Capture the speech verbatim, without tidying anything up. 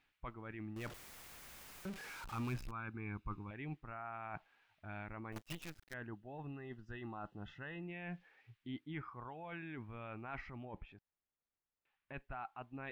поговорим не а мы с вами поговорим про э, романтическое, любовные взаимоотношения и их роль в нашем обществе. Это одна